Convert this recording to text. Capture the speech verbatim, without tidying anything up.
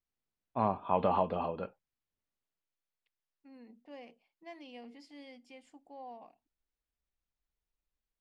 啊，好的，好的，好的。嗯，对，那你有就是接触过